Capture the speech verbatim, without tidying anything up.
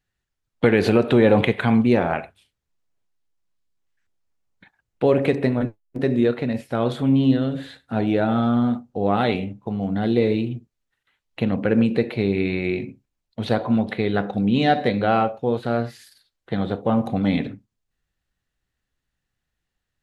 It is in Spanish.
pero eso lo tuvieron que cambiar porque tengo entendido que en Estados Unidos había o hay como una ley que no permite que, o sea, como que la comida tenga cosas que no se puedan comer.